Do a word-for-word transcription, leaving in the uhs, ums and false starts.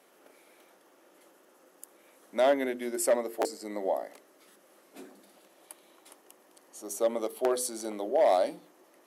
Now I'm going to do the sum of the forces in the y. So sum of the forces in the y